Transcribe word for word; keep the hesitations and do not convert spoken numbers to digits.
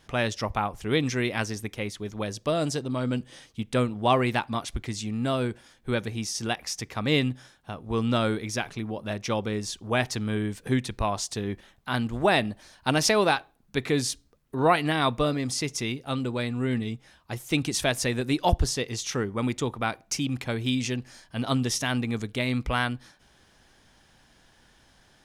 players drop out through injury, as is the case with Wes Burns at the moment, you don't worry that much because you know whoever he selects to come in uh, will know exactly what their job is, where to move, who to pass to, and when. And I say all that because right now, Birmingham City, under Wayne Rooney, I think it's fair to say that the opposite is true when we talk about team cohesion and understanding of a game plan.